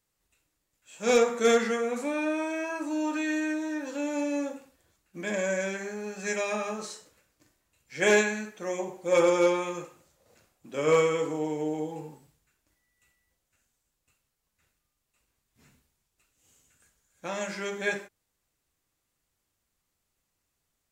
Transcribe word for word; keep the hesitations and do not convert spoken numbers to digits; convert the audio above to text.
Ce que je veux vous dire, mais hélas, j'ai trop peur de vous. Quand je guette